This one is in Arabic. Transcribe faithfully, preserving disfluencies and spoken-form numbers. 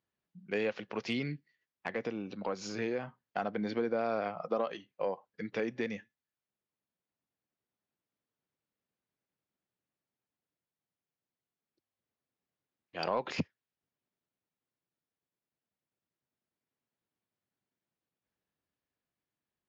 اللي هي في البروتين، حاجات المغذيه. انا بالنسبه لي ده ده رايي. اه انت ايه الدنيا؟ يا راجل.